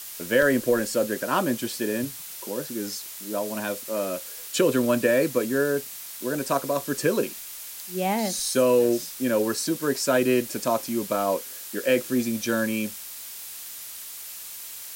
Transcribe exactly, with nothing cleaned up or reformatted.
a very important subject that I'm interested in, of course, because we all want to have uh, children one day, but you're we're going to talk about fertility. Yes. So, you know, we're super excited to talk to you about your egg freezing journey.